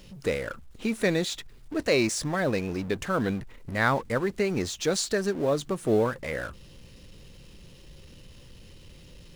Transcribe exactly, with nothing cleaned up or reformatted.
There, he finished, with a smilingly determined, now everything is just as it was before air.